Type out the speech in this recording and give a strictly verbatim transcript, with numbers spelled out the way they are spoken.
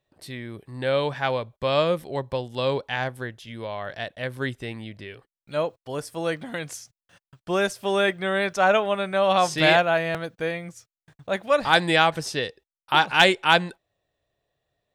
to know how above or below average you are at everything you do. Nope. Blissful ignorance. Blissful ignorance. I don't want to know how See, bad I am at things. Like what? I'm the opposite. I, I, I'm,